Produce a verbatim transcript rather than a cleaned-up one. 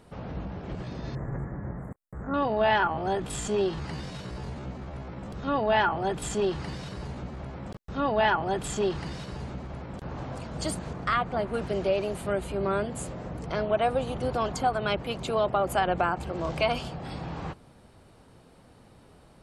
Oh well, let's see. Oh well, let's see. Oh well, let's see. Just act like we've been dating for a few months. And whatever you do, don't tell them I picked you up outside a bathroom, okay?